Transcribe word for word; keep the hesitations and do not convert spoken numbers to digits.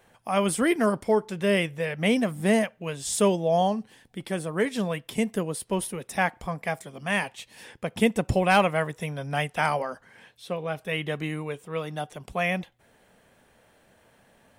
I was reading a report today. The main event was so long because originally Kenta was supposed to attack Punk after the match, but Kenta pulled out of everything the ninth hour, so left A E W with really nothing planned.